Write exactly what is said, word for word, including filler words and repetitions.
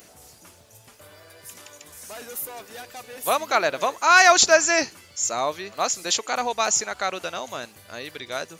Mas eu só vi a cabeça. Vamos, galera, vamos. Ai, a ult da Z. Salve. Nossa, não deixa o cara roubar assim na caruda não, mano. Aí, obrigado.